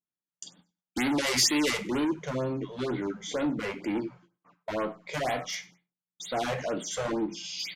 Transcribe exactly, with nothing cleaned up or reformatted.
You may see a blue-tongued lizard sunbaking or catch sight of some